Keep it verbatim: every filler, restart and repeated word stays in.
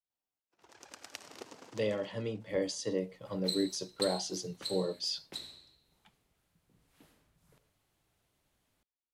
They are hemiparasitic on the roots of grasses and forbs.